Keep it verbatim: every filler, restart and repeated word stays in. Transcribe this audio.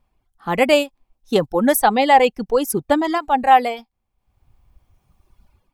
அடடே, என் பொண்ணு சமையலறைக்கு போய் சுத்தமெல்லாம் பண்றாளே.